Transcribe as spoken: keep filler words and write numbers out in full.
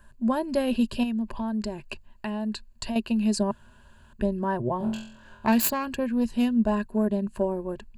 One day he came upon deck, and, taking his arm in my wand, I sauntered with him backward and forward.